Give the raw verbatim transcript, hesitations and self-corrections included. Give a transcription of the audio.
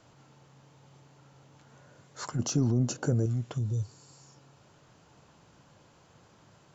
включи лунтика на ютубе